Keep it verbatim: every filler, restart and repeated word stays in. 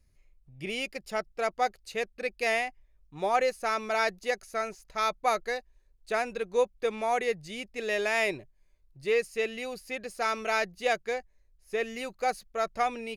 Greek क्षत्रपक क्षेत्रकेँ मौर्य साम्राज्यक संस्थापक चन्द्रगुप्त मौर्य जीति लेलनि, जे सेल्यूसिड साम्राज्यक सेल्यूकस प्रथम निकाय बनलाह।